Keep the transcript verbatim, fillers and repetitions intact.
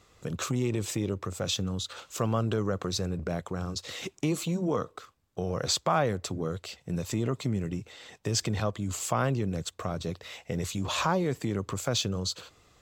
and creative theater professionals from underrepresented backgrounds. If you work or aspire to work in the theater community, this can help you find your next project. And if you hire theater professionals,